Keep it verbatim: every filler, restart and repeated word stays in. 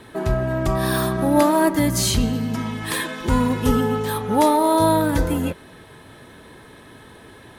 我的情不移我的